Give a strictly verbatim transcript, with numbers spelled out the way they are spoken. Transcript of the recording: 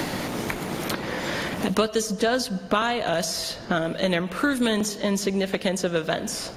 But this does buy us um, an improvement in significance of events.